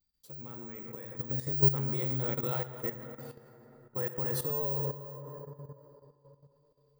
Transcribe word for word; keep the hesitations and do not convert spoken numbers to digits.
hermano, y pues no me siento tan bien, la verdad, que pues por eso